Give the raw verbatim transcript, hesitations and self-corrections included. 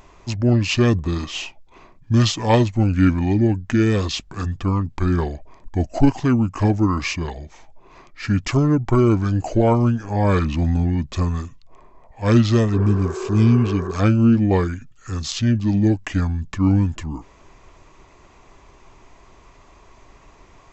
Osborne said this. Miss Osborne gave a little gasp and turned pale, but quickly recovered herself. She turned a pair of inquiring eyes on the lieutenant, eyes that emitted flames of angry light and seemed to look him through and through.